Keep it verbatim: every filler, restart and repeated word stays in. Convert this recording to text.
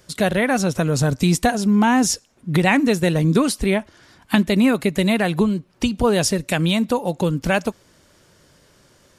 carreras, hasta los artistas más grandes de la industria han tenido que tener algún tipo de acercamiento o contrato.